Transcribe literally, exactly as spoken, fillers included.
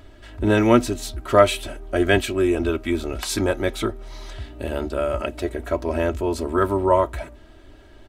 And then once it's crushed, I eventually ended up using a cement mixer. And uh, I take a couple of handfuls of river rock,